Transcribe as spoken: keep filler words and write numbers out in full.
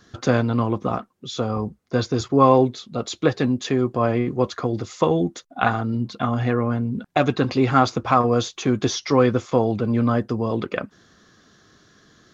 and all of that. So there's this world that's split in two by what's called the Fold, and our heroine evidently has the powers to destroy the Fold and unite the world again.